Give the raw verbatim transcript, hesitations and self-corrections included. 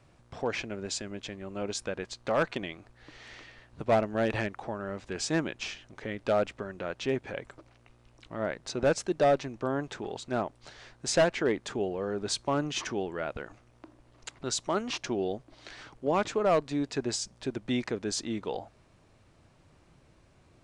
portion of this image, and you'll notice that it's darkening the bottom right hand corner of this image. Okay, dodge burn dot J P G. Alright, so that's the dodge and burn tools. Now, the saturate tool, or the sponge tool rather. The sponge tool, watch what I'll do to this to the beak of this eagle.